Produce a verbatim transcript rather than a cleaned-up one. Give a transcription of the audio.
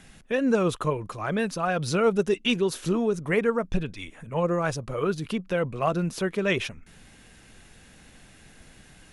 In those cold climates, I observed that the eagles flew with greater rapidity, in order, I suppose, to keep their blood in circulation.